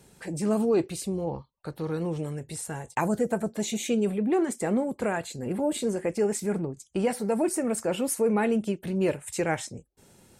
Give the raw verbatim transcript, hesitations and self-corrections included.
деловое письмо, которое нужно написать. А вот это вот ощущение влюбленности, оно утрачено. Его очень захотелось вернуть. И я с удовольствием расскажу свой маленький пример вчерашний.